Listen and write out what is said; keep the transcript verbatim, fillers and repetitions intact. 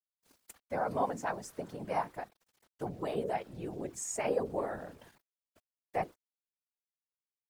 there are moments I was thinking back at the way that you would say a word that